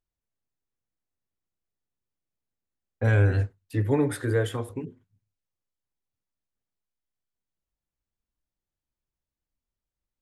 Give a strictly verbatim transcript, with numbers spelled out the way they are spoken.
Äh, die Wohnungsgesellschaften.